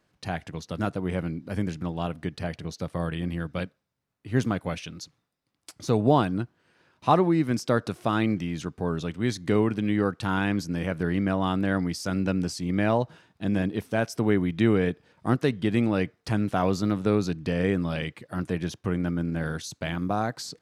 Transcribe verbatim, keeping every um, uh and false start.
tactical stuff. Not that we haven't, I think there's been a lot of good tactical stuff already in here, but here's my questions. So one, how do we even start to find these reporters? Like, do we just go to the New York Times and they have their email on there and we send them this email? And then if that's the way we do it, aren't they getting like ten thousand of those a day? And like, aren't they just putting them in their spam box?